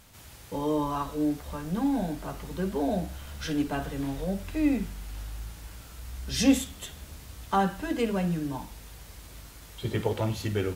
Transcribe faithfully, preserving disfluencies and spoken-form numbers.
Oh, à rompre, non, pas pour de bon. Je n'ai pas vraiment rompu. Juste un peu d'éloignement. C'était pourtant une si belle